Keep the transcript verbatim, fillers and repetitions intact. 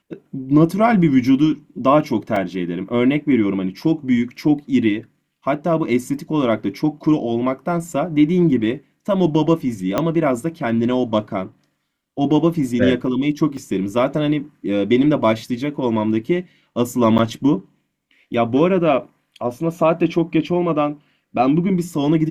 Natural bir vücudu daha çok tercih ederim. Örnek veriyorum, hani çok büyük, çok iri, hatta bu estetik olarak da çok kuru olmaktansa dediğin gibi tam o baba fiziği ama biraz da kendine o bakan, o baba fiziğini Evet. yakalamayı çok isterim. Zaten hani e, benim de başlayacak olmamdaki asıl amaç bu. Ya bu arada aslında saat de çok geç olmadan ben bugün bir salona gidip